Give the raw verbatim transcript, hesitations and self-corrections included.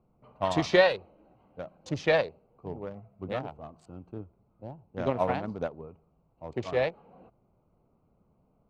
Uh, Touche. Yeah. Touche. Cool. Anyway, we're going yeah. to France soon, too. Yeah. yeah. You're going to I'll France? remember that word. Touche.